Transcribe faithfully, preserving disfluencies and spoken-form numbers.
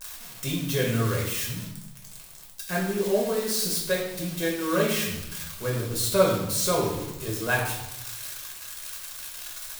degeneration, and we always suspect degeneration when the stone sole is Latin.